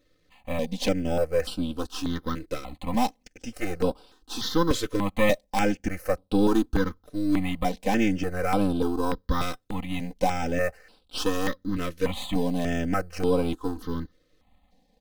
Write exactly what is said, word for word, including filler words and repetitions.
diciannove sui vaccini e quant'altro, ma ti chiedo, ci sono secondo te altri fattori per cui nei Balcani e in generale nell'Europa orientale c'è un'avversione maggiore nei confronti?